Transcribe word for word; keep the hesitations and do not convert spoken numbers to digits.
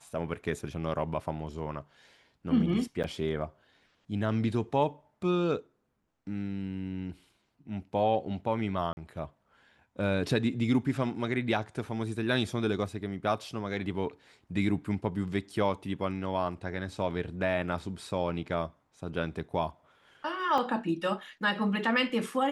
Stavo perché sto dicendo roba famosona, non mi Mhm. dispiaceva. In ambito pop, mm, un po', un po' mi manca. Eh, cioè di, di gruppi fam- magari di act famosi italiani sono delle cose che mi piacciono, magari tipo dei gruppi un po' più vecchiotti, tipo anni novanta, che ne so, Verdena, Subsonica, sta gente qua. Ah, ho capito. No, è completamente fuori